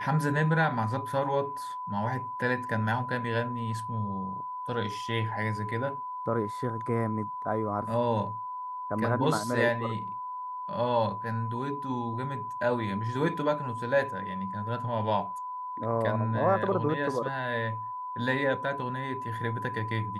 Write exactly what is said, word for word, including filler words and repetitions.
حمزة نمرة مع زاب ثروت مع واحد تالت كان معاهم، كان بيغني اسمه طارق الشيخ حاجة زي كده. طارق الشيخ جامد، ايوه عارفه. اه. كان كان مغني مع بص امير عيد برضه. يعني. اه كان دويتو جامد قوي، مش دويتو بقى، كانوا ثلاثة يعني، كانوا ثلاثة مع بعض. اه، كان ما هو آه، يعتبر أغنية دويتو برضه. اسمها آه، اللي هي بتاعت أغنية يخرب بيتك يا كيف دي.